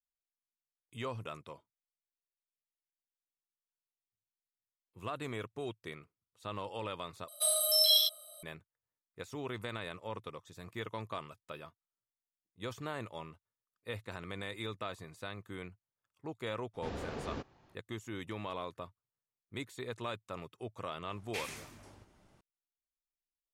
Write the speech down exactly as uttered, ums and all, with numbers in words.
Johdanto. Vladimir Putin sanoo olevansa ja suuri Venäjän ortodoksisen kirkon kannattaja. Jos näin on, ehkä hän menee iltaisin sänkyyn, lukee rukouksensa ja kysyy Jumalalta, miksi et laittanut Ukrainaan vuoria.